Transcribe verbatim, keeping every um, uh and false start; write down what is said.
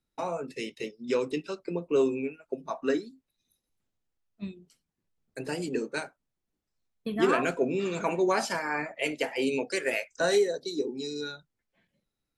thì thì vô chính thức cái mức lương nó cũng hợp lý. Ừ. Anh thấy gì được á. Thì với lại nó cũng không có quá xa. Em chạy một cái rẹt tới ví dụ như